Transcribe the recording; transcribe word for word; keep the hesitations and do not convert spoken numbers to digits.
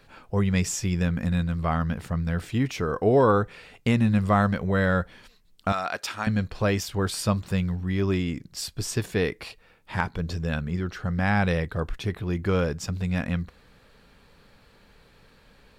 or you may see them in an environment from their future, or in an environment where uh, a time and place where something really specific happened to them, either traumatic or particularly good, something that imp-